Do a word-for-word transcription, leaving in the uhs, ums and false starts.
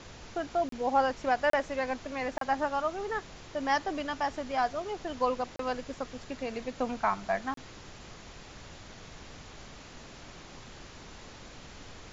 फिर तो बहुत अच्छी बात है। वैसे भी अगर तुम मेरे साथ ऐसा करोगे भी ना तो मैं तो बिना पैसे दिए आ जाऊंगी, फिर गोलगप्पे वाले की सब कुछ की ठेली पे तुम काम करना।